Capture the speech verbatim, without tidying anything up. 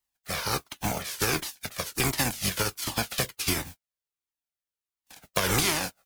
gehabt, um euch selbst etwas intensiver zu reflektieren. Bei mir